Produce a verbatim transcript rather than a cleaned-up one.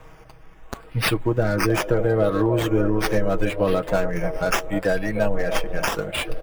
این سکوت ارزش داره و روز به روز قیمتش بالاتر میره، پس بی دلیل نباید شکسته بشه.